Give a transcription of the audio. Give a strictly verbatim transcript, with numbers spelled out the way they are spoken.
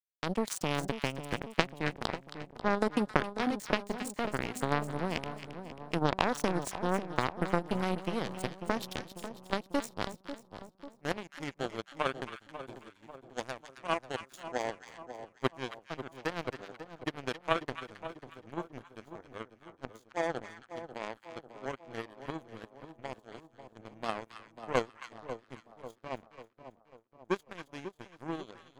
Understand the things that affect your life while looking for unexpected discoveries along the way. It will also explore thought-provoking ideas and questions like this one. Many people with Parkinson's will have problem swallowing, which is understandable given that Parkinson's is a movement disorder and swallowing involves the coordinated movement of muscles in the mouth, throat, and stomach. This may lead to drooling